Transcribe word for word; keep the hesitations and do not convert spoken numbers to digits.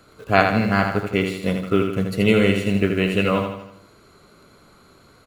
The patent applications include continuation, divisional